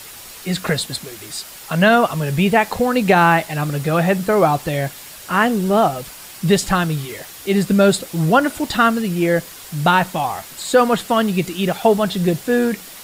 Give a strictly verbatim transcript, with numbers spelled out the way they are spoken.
is Christmas movies. I know I'm going to be that corny guy, and I'm going to go ahead and throw out there, I love this time of year. It is the most wonderful time of the year by far. So much fun. You get to eat a whole bunch of good food.